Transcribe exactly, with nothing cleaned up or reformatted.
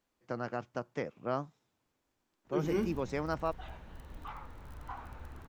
una carta a terra. Però mm-hmm. se tipo se è una fa